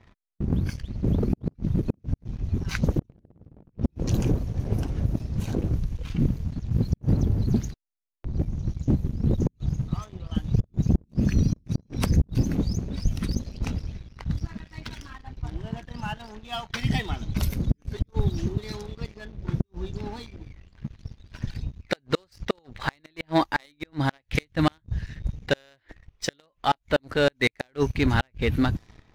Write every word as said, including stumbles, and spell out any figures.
कि मारा खेत में